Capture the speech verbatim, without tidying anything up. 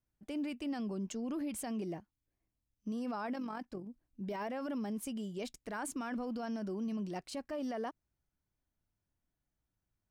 ಮಾತಿನ್ ರೀತಿ ನಂಗೊಂಚೂರೂ ಹಿಡ್ಸಂಗಿಲ್ಲ. ನೀವ್ ಆಡ ಮಾತು ಬ್ಯಾರೆಯವ್ರ ಮನ್ಸಿಗಿ ಎಷ್ಟ್ ತ್ರಾಸ್ ಮಾಡ್ಭೌದು ಅನ್ನೋದು ನಿಮ್ಗ್ ಲಕ್ಷ್ಯಕ್ಕ ಇಲ್ಲಲಾ.